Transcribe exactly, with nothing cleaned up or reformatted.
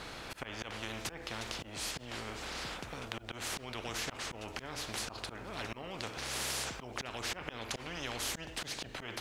Pfizer-BioNTech, hein, qui est ici euh, de deux fonds de recherche européens, c'est une start-up allemande. Donc la recherche, bien entendu, et ensuite tout ce qui peut être